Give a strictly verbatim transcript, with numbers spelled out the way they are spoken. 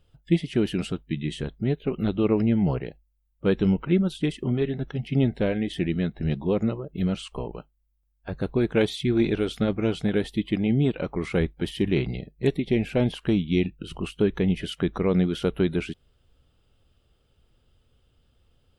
тысяча восемьсот пятьдесят метров над уровнем моря, поэтому климат здесь умеренно континентальный с элементами горного и морского. А какой красивый и разнообразный растительный мир окружает поселение. Это тяньшанская ель с густой конической кроной высотой до